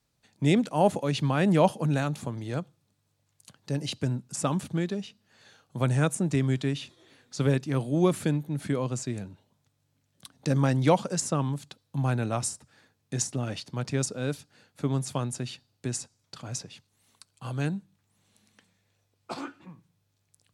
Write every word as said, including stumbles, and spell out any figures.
Nehmt auf euch mein Joch und lernt von mir, denn ich bin sanftmütig und von Herzen demütig, so werdet ihr Ruhe finden für eure Seelen. Denn mein Joch ist sanft und meine Last ist leicht. Matthäus elf, fünfundzwanzig bis dreißig. Amen.